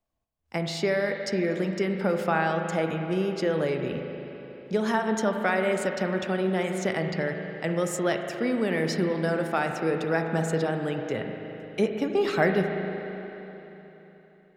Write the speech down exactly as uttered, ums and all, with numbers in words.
and share it to your LinkedIn profile tagging me, Jill Levy. You'll have until Friday, September twenty-ninth to enter, and we'll select three winners who will notify through a direct message on LinkedIn. It can be hard to